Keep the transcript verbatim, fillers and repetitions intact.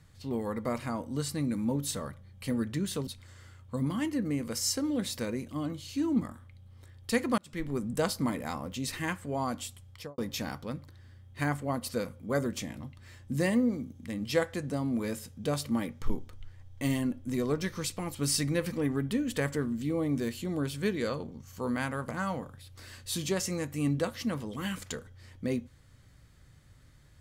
Lord about how listening to Mozart can reduce a reminded me of a similar study on humor. Take a bunch of people with dust mite allergies, half watched Charlie Chaplin, half watched the Weather Channel, then they injected them with dust mite poop, and the allergic response was significantly reduced after viewing the humorous video for a matter of hours, suggesting that the induction of laughter may